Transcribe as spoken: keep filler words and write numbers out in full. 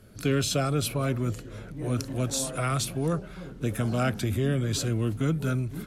They're satisfied with, with what's asked for. They come back to here and they say, we're good, then